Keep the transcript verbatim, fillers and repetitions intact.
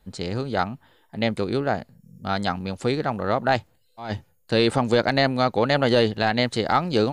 mình sẽ hướng dẫn anh em chủ yếu là à, nhận miễn phí cái trong drop đây. Rồi thì phần việc anh em của anh em là gì, là anh em sẽ ấn giữ